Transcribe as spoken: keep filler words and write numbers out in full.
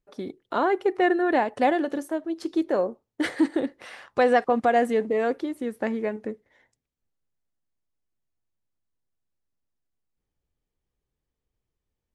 Aquí. ¡Ay, qué ternura! Claro, el otro está muy chiquito. Pues a comparación de Doki, sí está gigante.